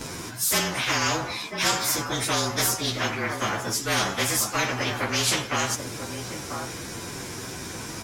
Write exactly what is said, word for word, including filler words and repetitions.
somehow helps to control the speed of your thoughts as well. This is part of the information process.